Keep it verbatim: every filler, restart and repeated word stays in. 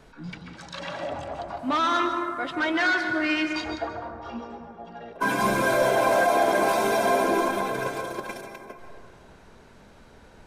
Mom, brush my nose, please.